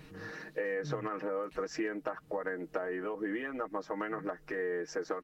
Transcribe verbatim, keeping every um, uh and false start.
Eh, son alrededor de trescientas cuarenta y dos viviendas más o menos las que se son